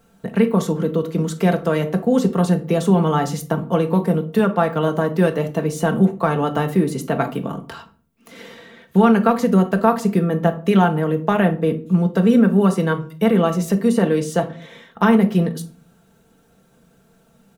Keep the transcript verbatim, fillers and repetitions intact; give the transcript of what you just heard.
Rikosuhritutkimus kertoi, että kuusi prosenttia suomalaisista oli kokenut työpaikalla tai työtehtävissään uhkailua tai fyysistä väkivaltaa. Vuonna kaksituhattakaksikymmentä tilanne oli parempi, mutta viime vuosina erilaisissa kyselyissä ainakin